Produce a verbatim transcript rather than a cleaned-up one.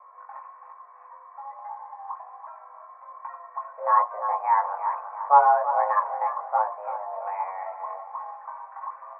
Not just a hair, but we're not fuzzy anywhere.